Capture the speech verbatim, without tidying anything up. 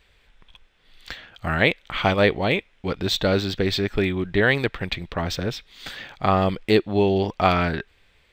All right, highlight white. What this does is basically during the printing process, um, it will uh,